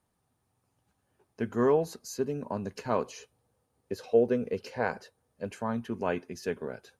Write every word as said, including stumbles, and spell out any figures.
The girls sitting on the couch is holding a cat and trying to light a cigarette.